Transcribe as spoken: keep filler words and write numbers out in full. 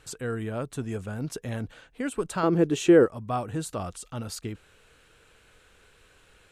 area to the event, and here's what Tom had to share about his thoughts on Escape.